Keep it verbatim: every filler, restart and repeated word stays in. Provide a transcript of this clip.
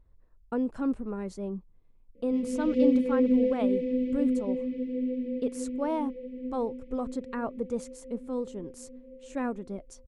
uncompromising, in some indefinable way, brutal. Its square bulk blotted out the disk's effulgence, shrouded it.